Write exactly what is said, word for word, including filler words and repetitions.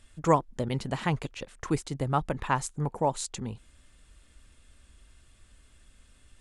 dropped them into the handkerchief, twisted them up, and passed them across to me.